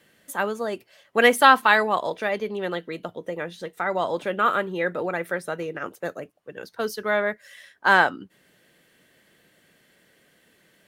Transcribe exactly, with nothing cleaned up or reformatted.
I was like, when I saw Firewall Ultra, I didn't even like read the whole thing. I was just like, Firewall Ultra, not on here, but when I first saw the announcement, like when it was posted, wherever, um,